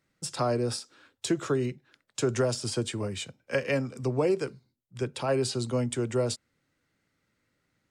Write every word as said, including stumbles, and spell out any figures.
Titus to Crete to address the situation. And the way that, that Titus is going to address